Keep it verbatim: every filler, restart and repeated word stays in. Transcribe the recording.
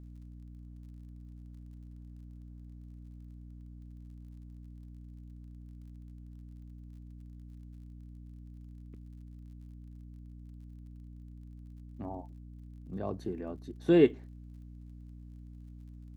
哦，了解了解，所以